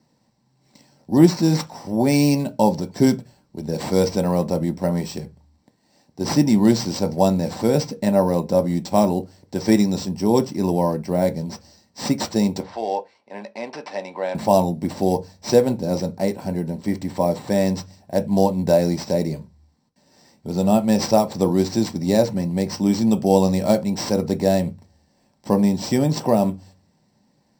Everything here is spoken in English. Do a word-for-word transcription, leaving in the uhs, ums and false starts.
Roosters queen of the coop with their first N R L W premiership. The Sydney Roosters have won their first N R L W title, defeating the St George Illawarra Dragons sixteen to four in an entertaining grand final before seven thousand eight hundred fifty-five fans at Moreton Daily Stadium. It was a nightmare start for the Roosters, with Yasmin Meeks losing the ball in the opening set of the game. From the ensuing scrum,